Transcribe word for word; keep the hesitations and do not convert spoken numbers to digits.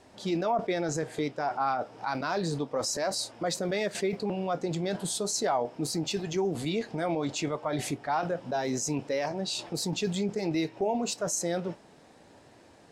que não apenas é feita a análise do processo, mas também é feito um atendimento social, no sentido de ouvir, né, uma oitiva qualificada das internas, no sentido de entender como está sendo